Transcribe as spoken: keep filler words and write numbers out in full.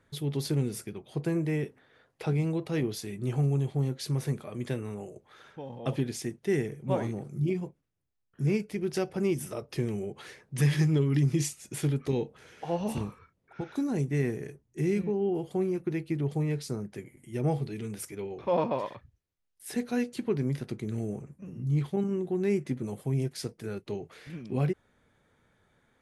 仕事してるんですけど、古典で多言語対応して日本語に翻訳しませんかみたいなのをアピーはルしていて、あ、はい。もうあの、日本、ネイティブジャパニーズだっていうのを前面の売りにしすると、その、ああ、国内で英うん。語を翻訳できる翻訳者なんて山ほどいるんですけど、はあ、世界規模で見た時のうん。日本語ネイティブの翻訳者ってなると、うん。